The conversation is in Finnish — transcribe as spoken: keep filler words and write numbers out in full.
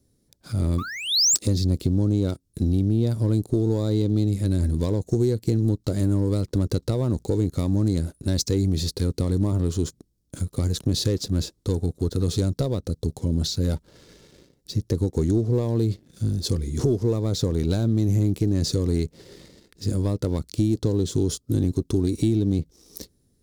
Ensinnäkin monia nimiä olin kuullut aiemmin ja nähnyt valokuviakin, mutta en ollut välttämättä tavannut kovinkaan monia näistä ihmisistä, joita oli mahdollisuus kahdeskymmenesseitsemäs toukokuuta tosiaan tavata Tukholmassa. Ja sitten koko juhla oli, se oli juhlava, se oli lämminhenkinen, se oli se valtava kiitollisuus, niin kuin tuli ilmi.